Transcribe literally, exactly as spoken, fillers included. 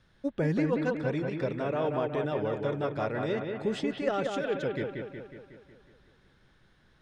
હું પહેલી વખત ખરીદી કરનારાઓ માટેના વળતરના કારણે ખુશીથી આશ્ચર્યચકિત.